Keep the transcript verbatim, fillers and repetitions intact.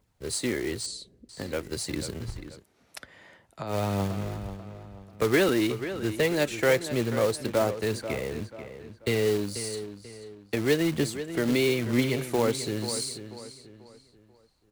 the series and of the season. Um, but really, the thing that strikes me the most about this game is it really just, for me, reinforces